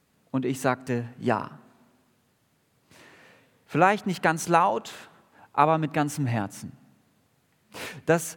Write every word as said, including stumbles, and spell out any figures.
Und ich sagte ja. Vielleicht nicht ganz laut, aber mit ganzem Herzen. Das